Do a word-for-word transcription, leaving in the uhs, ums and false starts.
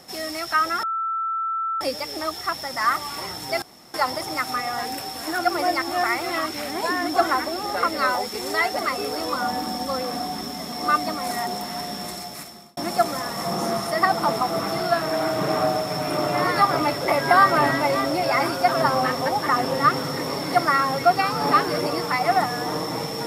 Chứ nếu câu nó thì chắc nó thấp tay đã. Chứ gần tới sinh nhật mày rồi, chúng mày sinh nhật như vậy nói chung là cũng không ngờ chuyện đấy cái này nhưng mà người mong cho mày là nói chung là sẽ thấy hồng hồng chứ nói chung là mày cũng đẹp đó mà mày như vậy thì chắc là hạnh phúc đời rồi đó. Nói chung là cố gắng bảo dưỡng thì sức khỏe là